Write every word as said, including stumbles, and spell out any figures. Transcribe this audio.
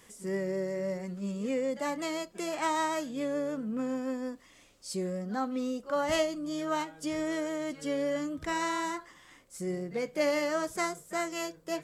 主に委ねて歩む。主の御声には従順か。すべてを捧げて